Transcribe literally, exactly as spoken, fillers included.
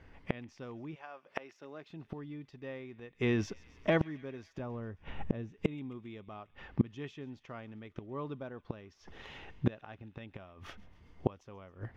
And so we have a selection for you today that is every bit as stellar as any movie about magicians trying to make the world a better place that I can think of whatsoever.